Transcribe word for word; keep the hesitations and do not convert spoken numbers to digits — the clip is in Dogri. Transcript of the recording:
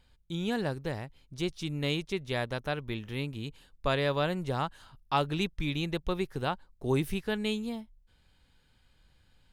इ'यां लगदा ऐ जे चेन्नई च जैदातर बिल्डरें गी पर्यावरण जां अगली पीढ़ियें दे भविक्ख दा कोई फिकर नेईं ऐ।